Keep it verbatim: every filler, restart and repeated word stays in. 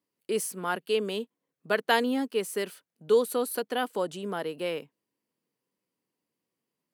اس معرکے میں برطانیہ کے صرف دو سو سترہ فوجی مارے گئے ۔